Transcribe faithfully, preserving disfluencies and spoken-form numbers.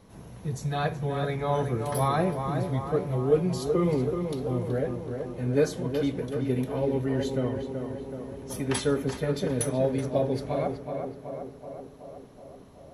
It's not boiling over. Why? Because we put in a wooden spoon over it, and this will keep it from getting all over your stove. See the surface tension as all these bubbles pop?